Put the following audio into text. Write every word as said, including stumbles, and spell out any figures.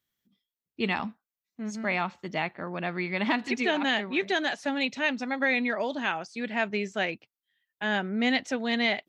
you know, mm-hmm. spray off the deck or whatever you're going to have to You've do. Done that. You've done that so many times. I remember in your old house, you would have these like um, minute to win it